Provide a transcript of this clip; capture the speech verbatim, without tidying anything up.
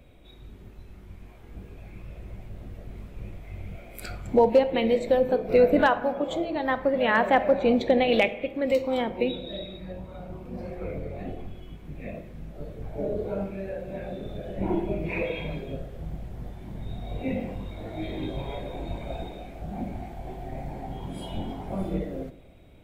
वो भी आप मैनेज कर सकते हो। सिर्फ आपको कुछ नहीं करना, आपको सिर्फ यहाँ से आपको चेंज करना है। इलेक्ट्रिक में देखो यहाँ पे